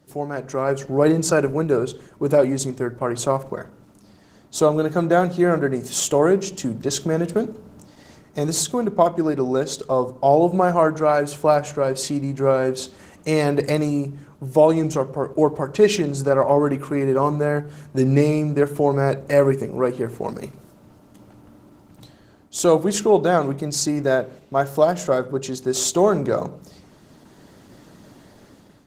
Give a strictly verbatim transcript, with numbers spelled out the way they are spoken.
format drives right inside of Windows without using third-party software. So I'm going to come down here underneath Storage to Disk Management, and this is going to populate a list of all of my hard drives, flash drives, C D drives, and any volumes or, par or partitions that are already created on there, the name, their format, everything right here for me. So if we scroll down, we can see that my flash drive, which is this Store and Go,